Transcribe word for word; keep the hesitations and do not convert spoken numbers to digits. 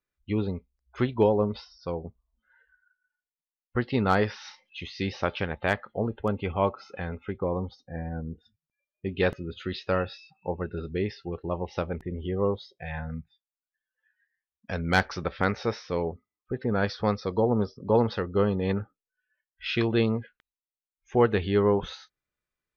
using three golems, so pretty nice to see such an attack. Only twenty hogs and three golems, and it gets the three stars over this base with level seventeen heroes and and max defenses, so pretty nice one. So golem is, golems are going in, shielding for the heroes,